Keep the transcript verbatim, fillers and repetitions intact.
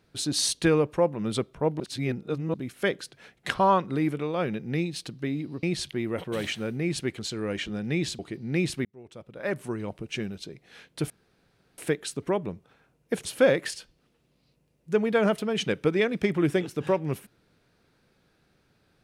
This is still a problem. There's a problem that does not be fixed. Can't leave it alone. It needs to be needs to be reparation. There needs to be consideration. There needs to be it needs to be brought up at every opportunity to f- fix the problem. If it's fixed, then we don't have to mention it. But the only people who think the problem of